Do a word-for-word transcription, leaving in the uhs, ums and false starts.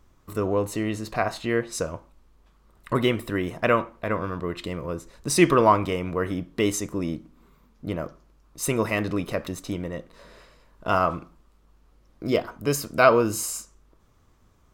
the World Series this past year, so or game three. I don't I don't remember which game it was. The super long game where he basically, you know, single-handedly kept his team in it. Um, yeah, this that was